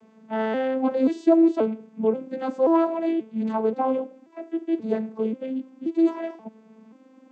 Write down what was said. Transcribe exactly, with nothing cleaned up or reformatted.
我哋相信，無論邊個火我哋，然後會教育，不必必人具備呢啲係